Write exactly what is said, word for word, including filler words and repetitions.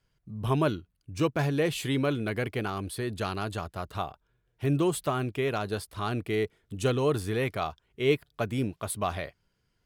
भंमल, जो पहले श्रीमल नगर के नाम से जाना जाता था, हिंदुस्तान के राजस्थान के जलोर ज़िले का एक कदीम कस्बा है।